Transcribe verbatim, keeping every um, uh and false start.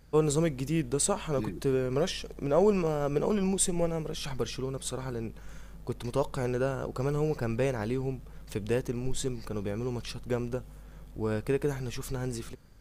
هو النظام الجديد ده صح. انا كنت مرشح من اول ما من اول الموسم وانا مرشح برشلونة بصراحة، لان كنت متوقع ان ده، وكمان هو كان باين عليهم في بداية الموسم كانوا بيعملوا ماتشات جامدة، وكده كده احنا شفنا هانزي فليك